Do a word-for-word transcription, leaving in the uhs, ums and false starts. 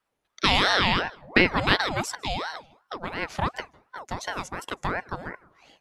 Pero nada más, una de fruta. Entonces es más que todo como